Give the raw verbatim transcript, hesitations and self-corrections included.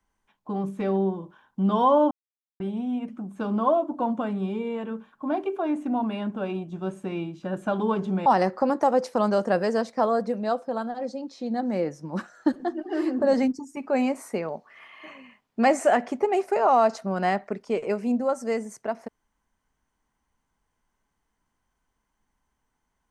com o seu novo marido, seu novo companheiro. Como é que foi esse momento aí de vocês, essa lua de mel? Olha, como eu estava te falando da outra vez, eu acho que a lua de mel foi lá na Argentina mesmo, quando a gente se conheceu. Mas aqui também foi ótimo, né? Porque eu vim duas vezes para